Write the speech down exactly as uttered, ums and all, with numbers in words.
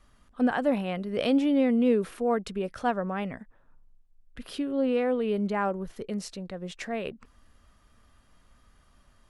On the other hand, the engineer knew Ford to be a clever miner, peculiarly endowed with the instinct of his trade.